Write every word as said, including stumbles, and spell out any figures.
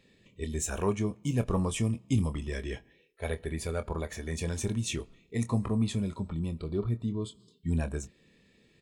El desarrollo y la promoción inmobiliaria, caracterizada por la excelencia en el servicio, el compromiso en el cumplimiento de objetivos y una des